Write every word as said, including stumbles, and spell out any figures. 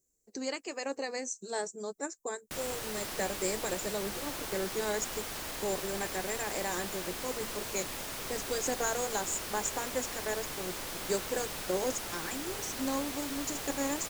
Tuviera que ver otra vez las notas, cuánto me tardé para hacer la última, porque la última vez que corrí una carrera era antes de COVID, porque después cerraron las bastantes carreras por, yo creo, dos años, no hubo muchas carreras.